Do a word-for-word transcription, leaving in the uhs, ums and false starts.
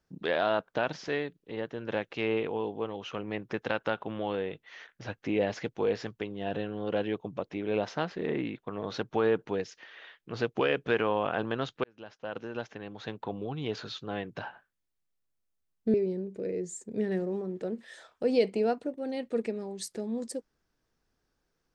eh, adaptarse, ella tendrá que, o bueno, usualmente trata como de las actividades que puede desempeñar en un horario compatible las hace y cuando no se puede, pues no se puede, pero al menos pues las tardes las tenemos en común y eso es una ventaja. Muy bien, pues me alegro un montón. Oye, te iba a proponer, porque me gustó mucho